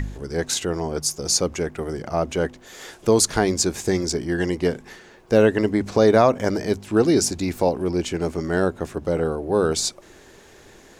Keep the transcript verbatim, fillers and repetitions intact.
over the external, it's the subject over the object, those kinds of things that you're going to get that are going to be played out. And it really is the default religion of America, for better or worse.